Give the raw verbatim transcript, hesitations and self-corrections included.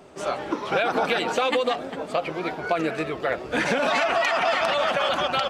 Evo, okej, sad voda. Sad će bude kupanje, dedi u kraju.